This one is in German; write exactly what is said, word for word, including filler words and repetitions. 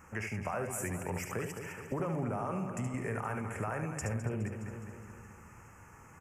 Wald singt und spricht, oder Mulan, die in einem kleinen Tempel mit